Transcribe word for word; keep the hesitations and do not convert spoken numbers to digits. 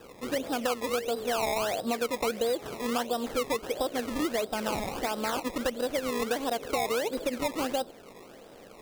Piękna Bogu za to, że mogę tutaj być i mogłam słyszeć, poznać bliżej pana sama. Jestem pod wrażeniem jego charakteru. Jestem piękna za